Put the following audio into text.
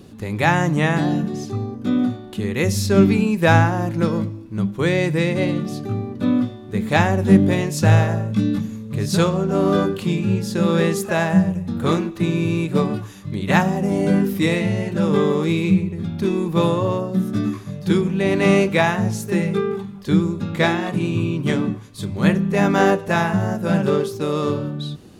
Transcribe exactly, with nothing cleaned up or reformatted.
Te engañas, quieres olvidarlo, no puedes dejar de pensar que él solo quiso estar contigo, mirar el cielo, oír tu voz. Tú le negaste tu cariño, su muerte ha matado a los dos.